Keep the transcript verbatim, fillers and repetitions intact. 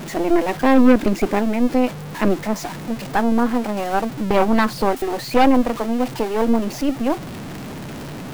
Salen a la calle, principalmente a mi casa, porque están más alrededor de una solución, entre comillas, que dio el municipio